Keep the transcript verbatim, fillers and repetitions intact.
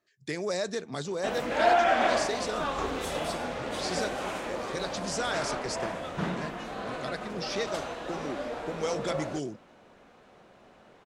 Tem o Éder, mas o Éder é um cara de trinta e seis anos. Então você precisa relativizar essa questão, né? É um cara que não chega como, como é o Gabigol.